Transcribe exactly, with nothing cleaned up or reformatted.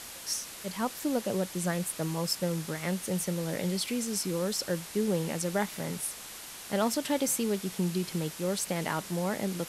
It helps to look at what designs the most known brands in similar industries as yours are doing as a reference, and also try to see what you can do to make yours stand out more and look